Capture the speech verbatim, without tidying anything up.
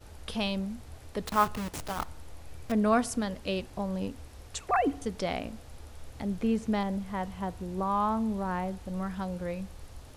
came the talking stopped. For Norsemen ate only twice a day, and these men had had long rides and were hungry.